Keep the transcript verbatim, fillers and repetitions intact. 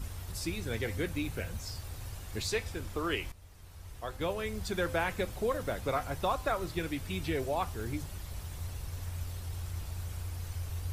season. They get a good defense. They're six and three. Are going to their backup quarterback, but I, I thought that was going to be P J Walker. He's